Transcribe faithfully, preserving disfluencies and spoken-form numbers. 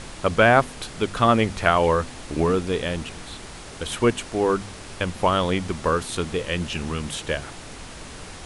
Abaft the conning tower were the engines, a switchboard, and finally the berths of the engine room staff.